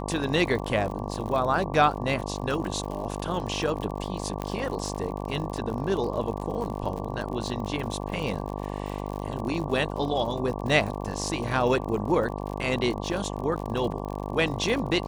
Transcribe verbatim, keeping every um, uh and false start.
to the nigger cabins, and while I got Nat's notice off, Tom shoved a piece of candlestick into the middle of a corn pone that was in Jim's pan. And we went along with Nat to see how it would work, and it just worked noble. When Jim bit